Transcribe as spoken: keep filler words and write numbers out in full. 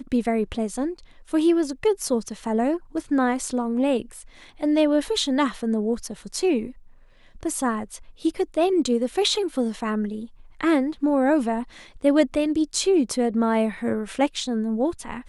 would be very pleasant, for he was a good sort of fellow, with nice long legs, and there were fish enough in the water for two. Besides, he could then do the fishing for the family, and, moreover, there would then be two to admire her reflection in the water,